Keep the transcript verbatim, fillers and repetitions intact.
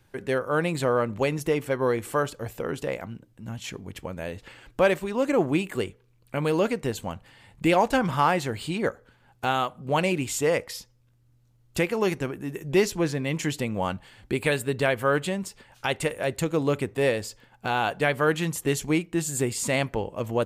Their earnings are on Wednesday, February first, or Thursday. I'm not sure which one that is. But if we look at a weekly and we look at this one, the all-time highs are here, uh, one eighty-six. Take a look at the, this was an interesting one because the divergence, I, t- I took a look at this. Uh, divergence this week, this is a sample of what